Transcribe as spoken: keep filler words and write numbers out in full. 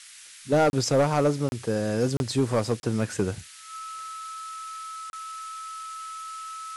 لا بصراحة لازم انت لازم تشوف عصابة الماكس ده.